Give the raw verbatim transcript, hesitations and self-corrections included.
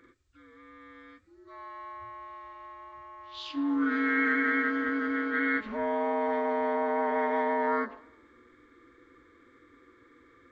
Sweetheart.